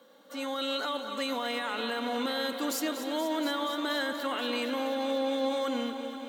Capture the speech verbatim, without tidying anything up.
والأرض ويعلم ما تسرون وما تعلنون